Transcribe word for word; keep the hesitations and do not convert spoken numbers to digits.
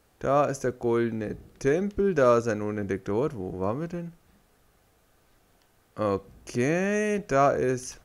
Da ist der goldene Tempel, da ist ein unentdeckter Ort. Wo waren wir denn? Okay, da ist